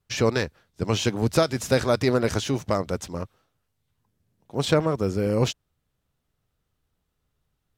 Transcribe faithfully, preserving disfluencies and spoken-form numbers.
שונה. זה משהו שקבוצה תצטרך להתאים אליך שוב פעם את עצמה. כמו שאמרת, זה או ש...